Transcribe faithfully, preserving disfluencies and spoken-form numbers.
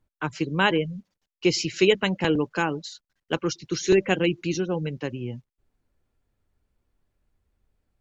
afirmaren que si feia tancar locals, la prostitució de carrer i pisos augmentaria.